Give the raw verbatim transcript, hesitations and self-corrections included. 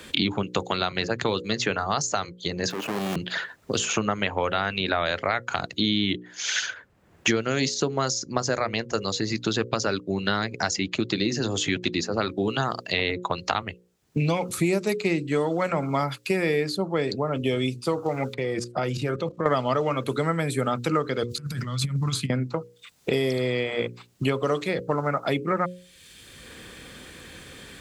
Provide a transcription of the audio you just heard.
Y junto con la mesa que vos mencionabas, también eso es, un, eso es una mejora ni la berraca. Y yo no he visto más, más herramientas, no sé si tú sepas alguna así que utilices o si utilizas alguna, eh, contame. No, fíjate que yo, bueno, más que de eso, pues, bueno, yo he visto como que hay ciertos programadores, bueno, tú que me mencionaste lo que te gusta el teclado cien por ciento, eh, yo creo que por lo menos hay programadores